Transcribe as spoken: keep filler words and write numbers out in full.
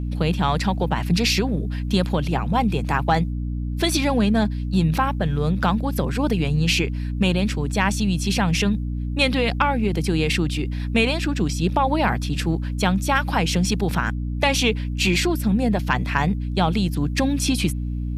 回调超过 百分之十五， 跌破两万点大关。分析认为呢，引发本轮港股走弱的原因是美联储加息预期上升。面对二月的就业数据，美联储主席鲍威尔提出将加快升息步伐，但是指数层面的反弹要立足中期去